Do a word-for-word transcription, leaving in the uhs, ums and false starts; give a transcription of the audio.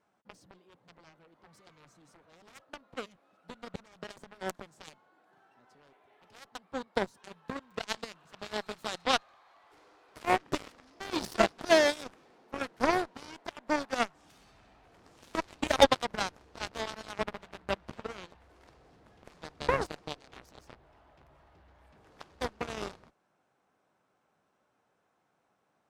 mas maliit na blocker itong si M S C. So kaya lahat ng play, dun na dinadala sa mga open side. That's right. At lahat ng puntos ay dun daanin sa mga open side. But, combination play for Kobe Tarbuga. Hindi ako makablock. Natawa na lang ako na magandang play. Ganda sa play ng M S C. Ganda play.